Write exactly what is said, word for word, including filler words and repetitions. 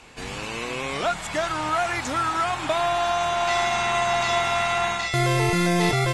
Let's get ready to rumble!